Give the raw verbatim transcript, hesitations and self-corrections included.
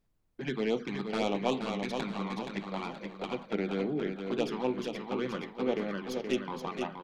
Ülikooli õpingute ajal on valdavalt keskendunud optikale ja doktoritöö uurib, kuidas on valgusoptika võimalik kõverjoonelised liikuma panna.